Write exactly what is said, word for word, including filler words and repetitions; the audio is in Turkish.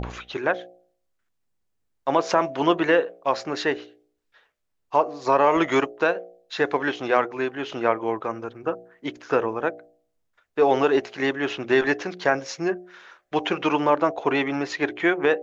bu fikirler. Ama sen bunu bile aslında şey ha- zararlı görüp de şey yapabiliyorsun, yargılayabiliyorsun yargı organlarında iktidar olarak ve onları etkileyebiliyorsun. Devletin kendisini bu tür durumlardan koruyabilmesi gerekiyor ve